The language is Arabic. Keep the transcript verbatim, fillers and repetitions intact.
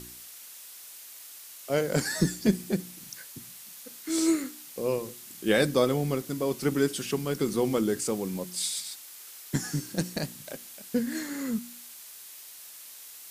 أي- اه يعدوا عليهم هما الاتنين بقى، وتريبل اتش وشون مايكلز هما اللي يكسبوا الماتش.